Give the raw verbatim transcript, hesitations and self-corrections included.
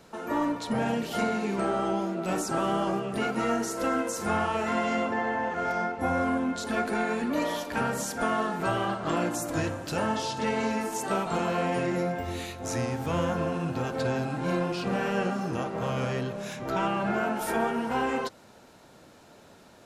Und Melchior, das waren die ersten zwei. Und der König Kaspar war als Dritter stets dabei. Sie wanderten in schneller Eil, kamen von weit